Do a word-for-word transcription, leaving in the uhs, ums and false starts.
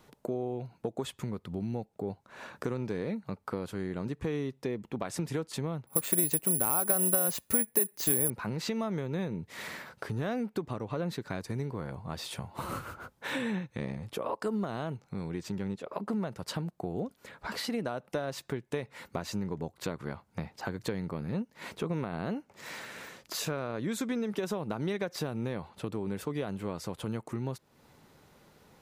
없고 먹고 싶은 것도 못 먹고. 그런데 아까 저희 람디페이 때 또 말씀드렸지만 확실히 이제 좀 나아간다 싶을 때쯤 방심하면은 그냥 또 바로 화장실 가야 되는 거예요. 아시죠? 예, 조금만 우리 진경이 조금만 더 참고 확실히 나았다 싶을 때 맛있는 거 먹자고요. 네, 자극적인 거는 조금만. 자, 유수빈님께서 남일 같지 않네요. 저도 오늘 속이 안 좋아서 저녁 굶었